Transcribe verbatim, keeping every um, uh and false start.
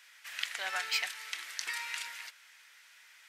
Podoba mi się.